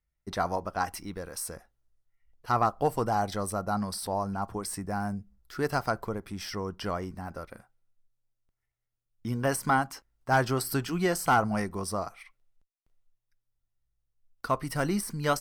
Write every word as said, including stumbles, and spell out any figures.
جواب قطعی برسه. توقف و درجا زدن و سوال نپرسیدن توی تفکر پیشرو جایی نداره. این قسمت در جستجوی سرمایه گذار. کاپیتالیسم یا